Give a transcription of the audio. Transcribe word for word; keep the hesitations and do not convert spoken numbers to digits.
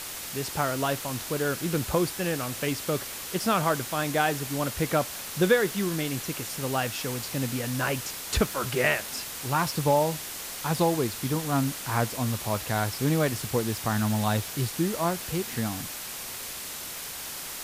This Pirate Life on Twitter. We've been posting it on Facebook. It's not hard to find, guys. If you want to pick up the very few remaining tickets to the live show, it's going to be a night to forget. Last of all, as always, we don't run ads on the podcast. The only way to support This Paranormal Life is through our Patreon.